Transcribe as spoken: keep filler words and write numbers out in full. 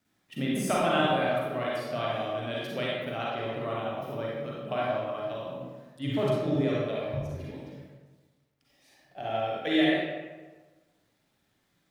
Which means someone out there has the rights to Die Hard, and they're just waiting for that deal to run out before they put Die Hard on Die Hard. You can put all the other Die Hards if you want to. Uh, but yeah,